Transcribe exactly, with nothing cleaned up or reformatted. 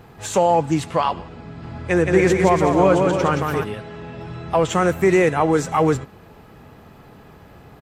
solve these problems. And the, and biggest, the biggest problem, problem was, was, was trying, trying to fit in. I was trying to fit in. I was, I was